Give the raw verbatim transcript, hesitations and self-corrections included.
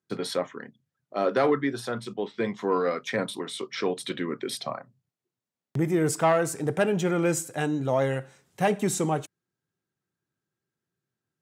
to the suffering. Uh, that would be the sensible thing for uh, Chancellor Scholz to do at this time. Dmitry Raskaris, independent journalist and lawyer, thank you so much.